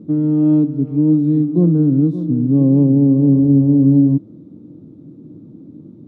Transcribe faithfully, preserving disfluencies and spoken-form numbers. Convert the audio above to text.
روزی گل سزا